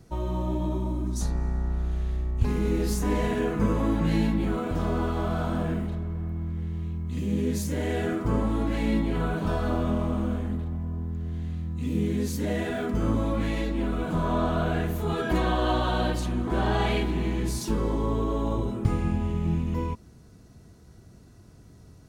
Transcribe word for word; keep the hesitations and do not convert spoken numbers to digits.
Is there room in your heart? Is there room in your heart? Is there room in your heart for God to write His story?